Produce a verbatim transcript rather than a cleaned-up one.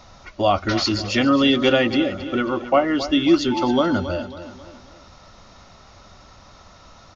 blockers is generally a good idea, but it requires the user to learn a bit.